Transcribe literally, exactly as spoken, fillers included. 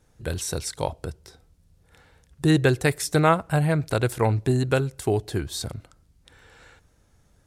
Bibelsällskapet. Bibeltexterna är hämtade från Bibel tvåtusen.